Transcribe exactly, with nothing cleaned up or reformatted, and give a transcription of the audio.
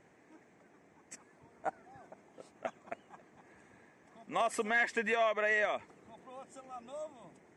Nosso mestre de obra aí, ó. Comprou outro celular novo?